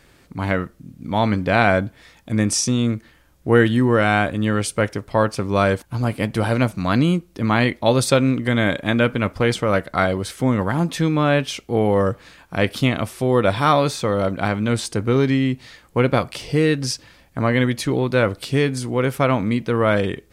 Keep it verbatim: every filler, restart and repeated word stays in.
my mom and dad, and then seeing where you were at in your respective parts of life. I'm like, do I have enough money? Am I all of a sudden going to end up in a place where like I was fooling around too much, or I can't afford a house, or I have no stability? What about kids? Am I going to be too old to have kids? What if I don't meet the right